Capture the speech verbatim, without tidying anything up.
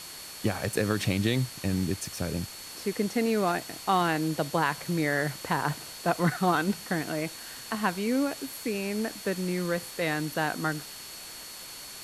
Yeah, it's ever changing and it's exciting. To continue on, on the Black Mirror path that we're on currently, have you seen the new wristbands that Mark